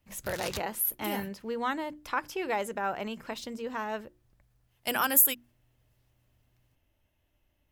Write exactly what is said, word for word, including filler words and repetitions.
expert, I guess. And yeah. we want to talk to you guys about any questions you have. And honestly,